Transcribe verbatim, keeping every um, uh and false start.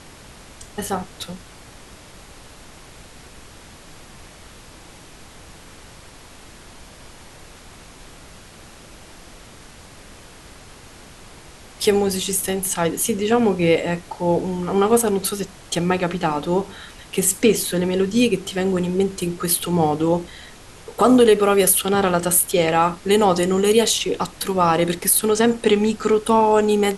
Esatto. Che musicista inside? Sì, diciamo che ecco, un- una cosa non so se ti è mai capitato, che spesso le melodie che ti vengono in mente in questo modo, quando le provi a suonare alla tastiera, le note non le riesci a trovare perché sono sempre microtoni,